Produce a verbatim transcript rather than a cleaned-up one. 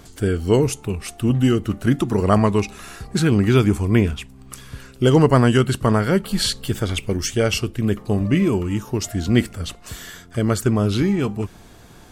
Είστε εδώ στο στούντιο του τρίτου προγράμματος της ελληνικής ραδιοφωνίας. Λέγομαι Παναγιώτης Παναγάκης και θα σας παρουσιάσω την εκπομπή «Ο ήχος της νύχτας». Θα είμαστε μαζί